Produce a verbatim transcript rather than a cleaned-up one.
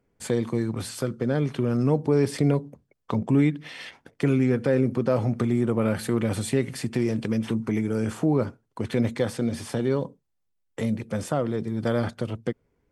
el Código Procesal Penal, el tribunal no puede sino concluir que la libertad del imputado es un peligro para la seguridad de la sociedad y que existe evidentemente un peligro de fuga, cuestiones que hacen necesario e indispensable decretar a este respecto